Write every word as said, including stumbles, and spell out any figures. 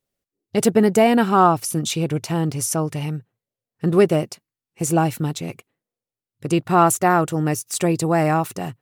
It had been a day and a half since she had returned his soul to him, and with it, his life magic. But he'd passed out almost straight away after.